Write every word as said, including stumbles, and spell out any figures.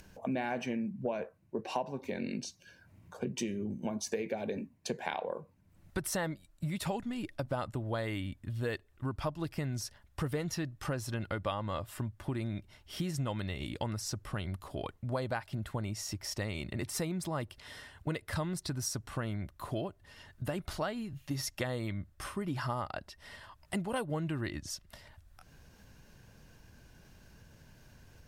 Imagine what Republicans could do once they got into power. But Sam, you told me about the way that Republicans prevented President Obama from putting his nominee on the Supreme Court way back in twenty sixteen. And it seems like when it comes to the Supreme Court, they play this game pretty hard. And what I wonder is,